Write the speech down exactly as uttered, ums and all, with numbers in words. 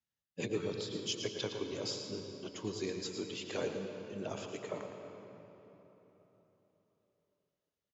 Er gehört zu den spektakulärsten Natursehenswürdigkeiten in Afrika.